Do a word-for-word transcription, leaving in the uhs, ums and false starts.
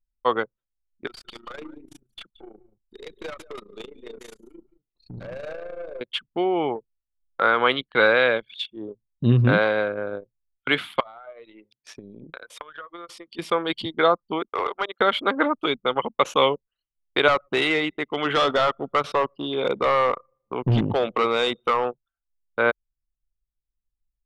Ok. Eu sei mais, tipo, entre aspas, meme, assim, Sim. é tipo, é, Minecraft, Uhum. é, Free Fire, Sim. é, são jogos assim que são meio que gratuitos. O Minecraft não é gratuito, né? Mas o pessoal pirateia e tem como jogar com o pessoal que é da, do que Uhum. compra, né? Então,